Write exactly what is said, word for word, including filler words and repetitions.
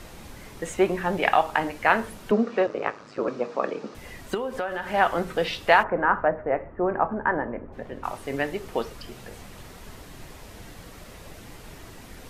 Deswegen haben wir auch eine ganz dunkle Reaktion hier vorliegen. So soll nachher unsere Stärke-Nachweisreaktion auch in anderen Lebensmitteln aussehen, wenn sie positiv ist.